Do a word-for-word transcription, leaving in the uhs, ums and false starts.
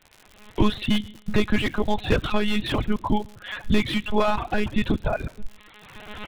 Aussi, dès que j'ai commencé à travailler sur Yoko, l'exutoire a été total.